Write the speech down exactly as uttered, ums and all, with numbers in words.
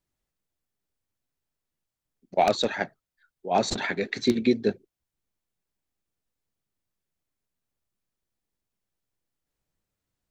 وعصر حاجة، وعصر حاجات كتير جدا.